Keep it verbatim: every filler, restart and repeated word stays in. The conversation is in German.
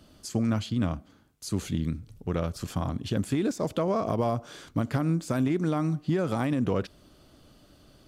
gezwungen, nach China zu fliegen oder zu fahren. Ich empfehle es auf Dauer, aber man kann sein Leben lang hier rein in Deutschland